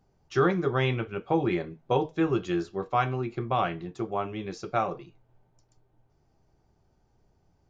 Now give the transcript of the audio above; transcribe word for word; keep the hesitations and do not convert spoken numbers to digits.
During the reign of Napoleon, both villages were finally combined into one municipality.